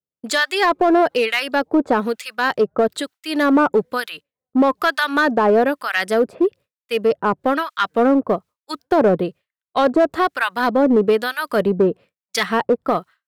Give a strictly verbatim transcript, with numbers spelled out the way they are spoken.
ଯଦି ଆପଣ ଏଡ଼ାଇବାକୁ ଚାହୁଁଥିବା ଏକ ଚୁକ୍ତିନାମା ଉପରେ ମକଦ୍ଦମା ଦାୟର କରାଯାଉଛି, ତେବେ ଆପଣ ଆପଣଙ୍କ ଉତ୍ତରରେ ଅଯଥା ପ୍ରଭାବ ନିବେଦନ କରିବେ, ଯାହା ଏକ